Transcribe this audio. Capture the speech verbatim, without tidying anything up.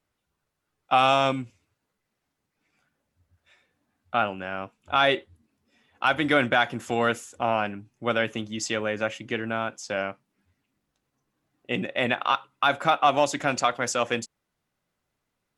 Um, I don't know. I, I've been going back and forth on whether I think U C L A is actually good or not. So, and and I, I've I've also kind of talked myself into